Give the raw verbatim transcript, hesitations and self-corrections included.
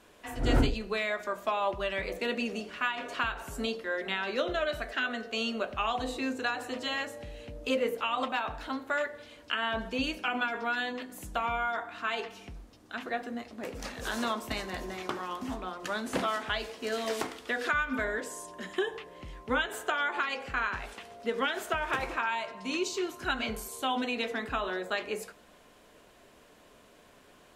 I suggest that you wear for fall, winter. It's gonna be the high top sneaker. Now you'll notice a common theme with all the shoes that I suggest. It is all about comfort. Um, these are my Run Star Hike. I forgot the name. Wait a minute. I know I'm saying that name wrong. Hold on. Run Star Hike Hill. They're Converse. Run Star Hike High. The Run Star Hike High. These shoes come in so many different colors. Like it's